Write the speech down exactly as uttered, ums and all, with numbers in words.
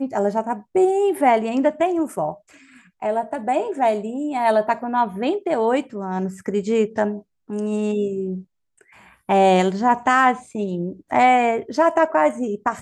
ela já está bem velha, ainda tenho vó. Ela está bem velhinha, ela está com noventa e oito anos, acredita? E é, ela já está assim, é, já está quase